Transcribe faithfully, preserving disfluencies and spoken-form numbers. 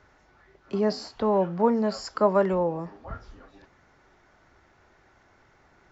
я сто больно с ковалева